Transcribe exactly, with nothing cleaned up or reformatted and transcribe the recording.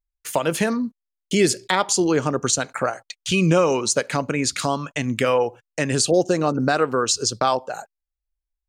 fun of him, he is absolutely one hundred percent correct. He knows that companies come and go, and his whole thing on the metaverse is about that.